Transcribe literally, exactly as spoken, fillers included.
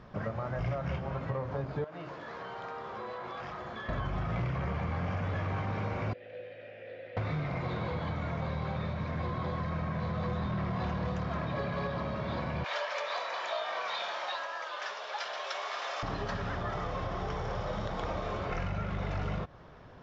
Rimane entrando un professionista.